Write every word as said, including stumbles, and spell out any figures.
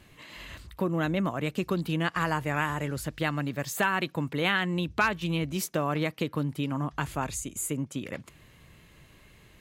con una memoria che continua a lavorare, lo sappiamo, anniversari, compleanni, pagine di storia che continuano a farsi sentire.